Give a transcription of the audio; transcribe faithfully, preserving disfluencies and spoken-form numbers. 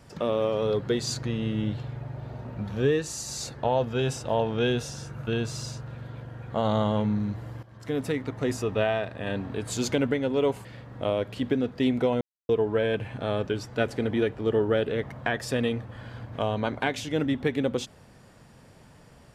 Uh, basically this, all this, all this, this. Um, it's gonna take the place of that, and it's just gonna bring a little, uh, keeping the theme going. A little red. Uh, there's that's gonna be like the little red accenting. Um, I'm actually gonna be picking up a